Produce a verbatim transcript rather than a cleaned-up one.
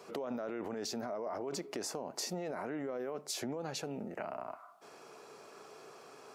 또한 나를 보내신 아버지께서 친히 나를 위하여 증언하셨느니라.